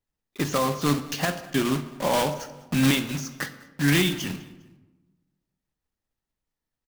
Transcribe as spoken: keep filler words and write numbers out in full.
is also the capital of Minsk region.